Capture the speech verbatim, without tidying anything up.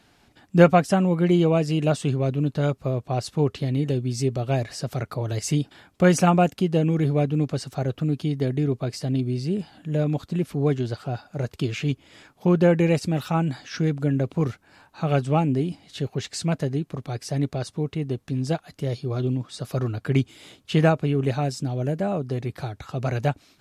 د پاکستان وګړي یوازې لاسو هیوادونو ته په پاسپورت یعنی د ویزې بغیر سفر کولای شي. په اسلام آباد کې د نور هیوادونو په سفارتونو کې د ډیرو پاکستاني ویزې له مختلفو وجو څخه رد کیږي، خو د ډیر اسماعیل خان شعیب ګندپور هغه ځوان دی چې خوش قسمت دی پر پاکستاني پاسپورت د پنځه اتیا هیوادونو سفرونه کړي چې دا په یو لحاظ ناوله ده او د ریکارډ خبره ده.